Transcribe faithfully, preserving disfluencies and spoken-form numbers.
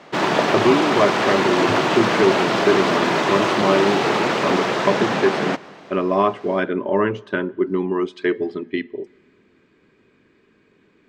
A blue and white trampoline with two children sitting on it, one smiling on the public sitting, and a large white and orange tent with numerous tables and people.